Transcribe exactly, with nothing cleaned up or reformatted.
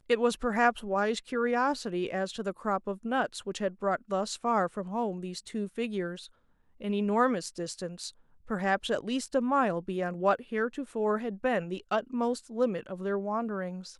It was perhaps wise curiosity as to the crop of nuts which had brought thus far from home these two figures, an enormous distance, perhaps at least a mile beyond what heretofore had been the utmost limit of their wanderings.